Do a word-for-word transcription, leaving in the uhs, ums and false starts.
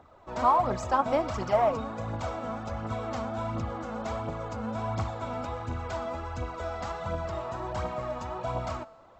Call or stop in today.